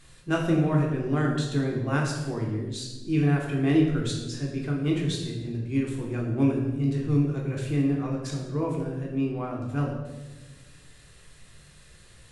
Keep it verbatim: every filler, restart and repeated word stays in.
Nothing more had been learnt during the last four years, even after many persons had become interested in the beautiful young woman into whom Agrafena Alexandrovna had meanwhile developed.